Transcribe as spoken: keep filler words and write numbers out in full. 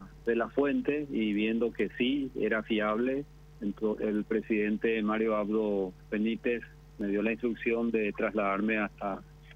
de la fuente y viendo que sí era fiable, entonces el presidente Mario Abdo Benítez me dio la instrucción de trasladarme hasta